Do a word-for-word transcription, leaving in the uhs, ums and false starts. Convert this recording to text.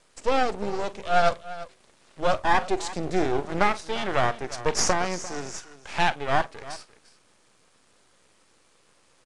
Instead, we look at what optics can do, and not standard optics, but science's patented optics.